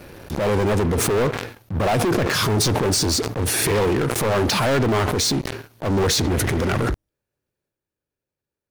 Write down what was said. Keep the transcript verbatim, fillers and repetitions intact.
better than ever before. But I think the consequences of failure for our entire democracy are more significant than ever.